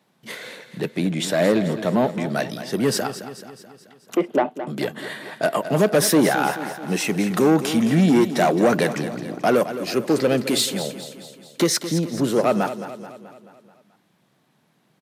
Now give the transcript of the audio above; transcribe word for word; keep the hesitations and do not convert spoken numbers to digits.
Des pays du Sahel, notamment du Mali. C'est bien ça? C'est cela. Bien. Euh, on va passer à M. Bilgo, qui lui est à Ouagadougou. Alors, je pose la même question. Qu'est-ce qui vous aura marqué?